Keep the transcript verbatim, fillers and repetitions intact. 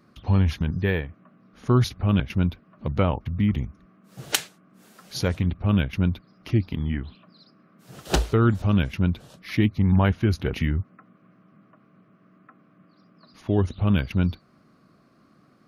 Punishment Day. First punishment, a belt beating. Second punishment, kicking you. Third punishment, shaking my fist at you. Fourth punishment,